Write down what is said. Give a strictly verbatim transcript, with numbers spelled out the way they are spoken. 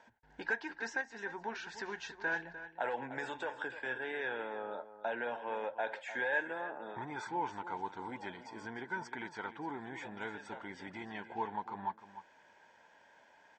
И каких писателей вы больше всего читали? Alors, mes auteurs préférés euh, à l'heure actuelle. Euh... Мне сложно кого-то выделить. Из американской литературы мне очень нравится произведение Кормака Мака.